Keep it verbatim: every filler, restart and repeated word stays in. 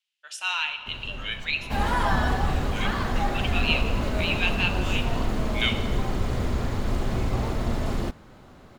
side and being right. grateful. What about you? Are you at that point? No.